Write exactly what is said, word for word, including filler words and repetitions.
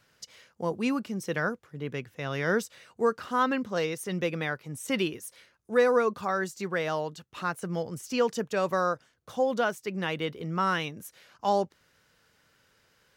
What we would consider pretty big failures were commonplace in big American cities. Railroad cars derailed, pots of molten steel tipped over, coal dust ignited in mines. All